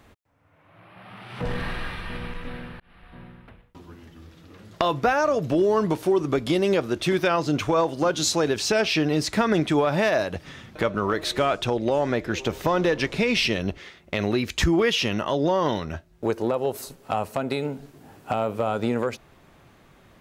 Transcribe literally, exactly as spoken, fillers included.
A battle born before the beginning of the two thousand twelve legislative session is coming to a head. Governor Rick Scott told lawmakers to fund education and leave tuition alone. With level uh, funding of uh, the university.